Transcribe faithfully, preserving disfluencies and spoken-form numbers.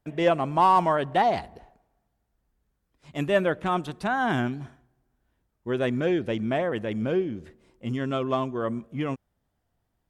than being a mom or a dad. And then there comes a time where they move, they marry, they move, and you're no longer a, you don't